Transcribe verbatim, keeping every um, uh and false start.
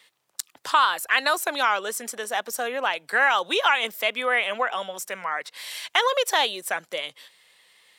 Pause. I know some of y'all are listening to this episode. You're like, girl, we are in February and we're almost in March. And let me tell you something.